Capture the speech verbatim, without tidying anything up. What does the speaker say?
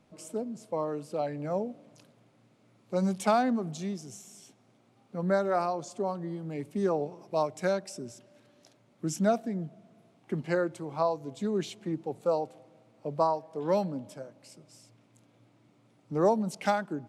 them, as far as I know. But in the time of Jesus, no matter how strongly you may feel about taxes, it was nothing compared to how the Jewish people felt about the Roman taxes. The Romans conquered